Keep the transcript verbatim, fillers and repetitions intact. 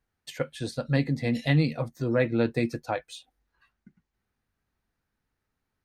structures that may contain any of the regular data types.